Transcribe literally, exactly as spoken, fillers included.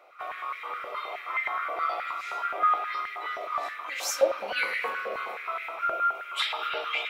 They're so weird.